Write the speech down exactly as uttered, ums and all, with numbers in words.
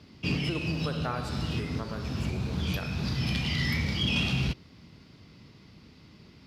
这个部分大家其实可以慢慢去琢磨一下。